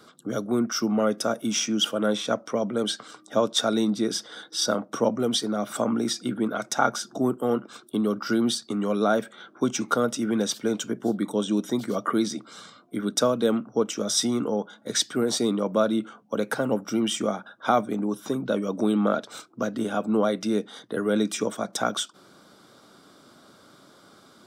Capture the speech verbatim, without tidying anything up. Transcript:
We are going through marital issues, financial problems, health challenges, some problems in our families, even attacks going on in your dreams, in your life, which you can't even explain to people because you would think you are crazy. If you tell them what you are seeing or experiencing in your body or the kind of dreams you are having, they will think that you are going mad, but they have no idea the reality of attacks